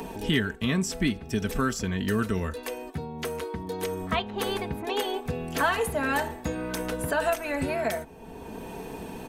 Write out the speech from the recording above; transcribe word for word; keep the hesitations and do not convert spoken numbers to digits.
Hear and speak to the person at your door. Hi, Kate, it's me. Hi, Sarah. So happy you're here.